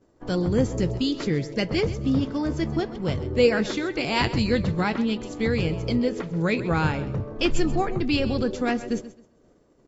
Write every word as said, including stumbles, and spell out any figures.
The list of features that this vehicle is equipped with. They are sure to add to your driving experience in this great ride. It's important to be able to trust this